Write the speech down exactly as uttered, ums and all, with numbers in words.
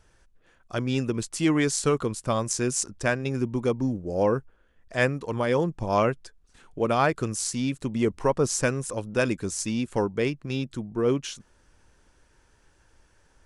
I mean the mysterious circumstances attending the Bugaboo War, and, on my own part, what I conceive to be a proper sense of delicacy forbade me to broach